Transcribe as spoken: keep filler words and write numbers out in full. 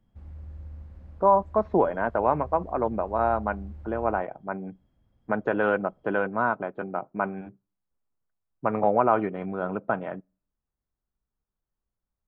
ก็ก็สวยนะแต่ว่ามันก็อารมณ์แบบว่ามันเขาเรียกว่าอะไรอ่ะมันมันเจริญแบบเจริญมากเลยจนแบบมันมันงงว่าเราอยู่ในเมืองหรือเปล่าเนี่ย